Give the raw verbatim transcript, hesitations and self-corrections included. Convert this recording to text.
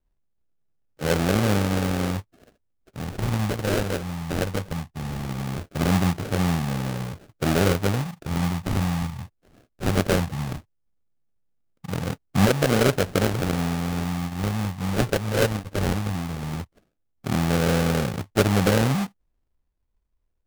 المهم بدأ النهاردة كان كان عندي امتحان في الكلية وكده. كان عندي امتحان داتا ساينس. مادة مدرسة الصراحة من من أصعب المواد اللي كانوا عندي ال- الترم ده يعني.